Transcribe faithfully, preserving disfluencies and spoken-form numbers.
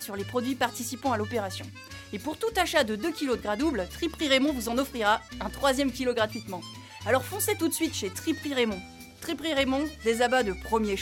sur les produits participant à l'opération. Et pour tout achat de deux kilos de gras double, Triperie Raymond vous en offrira un troisième kilo gratuitement. Alors foncez tout de suite chez Triperie Raymond. Triperie Raymond, des abats de premier choix.